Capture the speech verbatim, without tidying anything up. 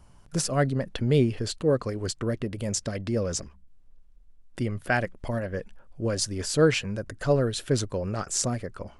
This argument, to me, historically was directed against idealism. The emphatic part of it was the assertion that the color is physical, not psychical.